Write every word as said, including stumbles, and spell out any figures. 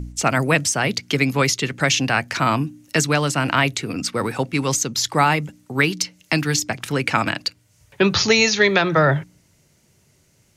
It's on our website, giving voice to depression dot com, as well as on iTunes, where we hope you will subscribe, rate, and respectfully comment. And please remember,